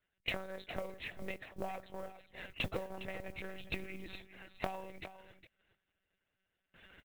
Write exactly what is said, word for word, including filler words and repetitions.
China's coach makes Wadsworth take over manager's duties following